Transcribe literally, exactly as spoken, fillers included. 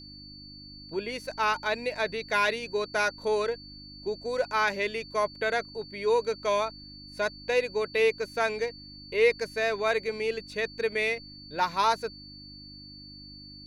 police आ अन्य अधिकारी गोताखोर, कुकुर आ हेलीकॉप्टरक उपयोग कऽ सत्तरि गोटेक सङ्ग एक सय वर्ग मील क्षेत्रमे लहास